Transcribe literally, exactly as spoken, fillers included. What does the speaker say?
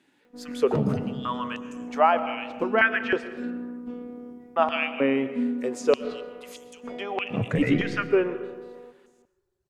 some sort of cool element drive-bys, but rather just the highway. And so if you do, do it, okay. if you do something